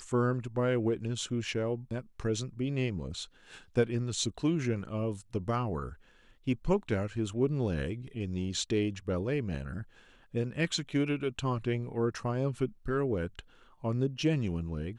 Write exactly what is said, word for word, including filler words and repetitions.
affirmed by a witness who shall at present be nameless, that in the seclusion of the bower he poked out his wooden leg in the stage ballet manner, and executed a taunting or a triumphant pirouette on the genuine leg